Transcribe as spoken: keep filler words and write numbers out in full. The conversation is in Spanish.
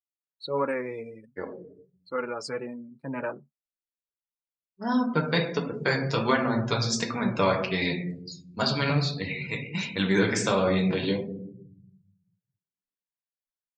sobre, sobre la serie en general. Ah, perfecto, perfecto. Bueno, entonces te comentaba que más o menos el video que estaba viendo yo